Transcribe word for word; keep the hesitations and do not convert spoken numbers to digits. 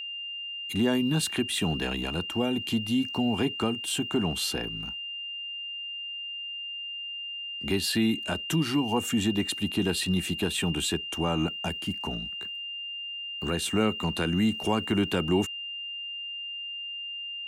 Il y a une inscription derrière la toile qui dit qu'on récolte ce que l'on sème. Gacy a toujours refusé d'expliquer la signification de cette toile à quiconque. Ressler, quant à lui, croit que le tableau